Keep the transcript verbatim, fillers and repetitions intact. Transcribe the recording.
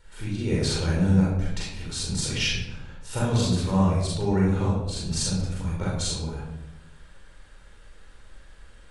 For years had I known that particular sensation, thousands of eyes boring holes in the centre of my back somewhere.